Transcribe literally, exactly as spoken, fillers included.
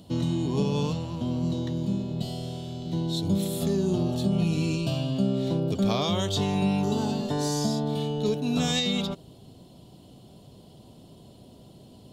So fill to me the parting glass. Good night.